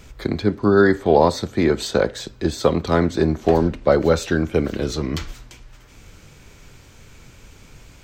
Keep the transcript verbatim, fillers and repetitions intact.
Contemporary philosophy of sex is sometimes informed by Western feminism.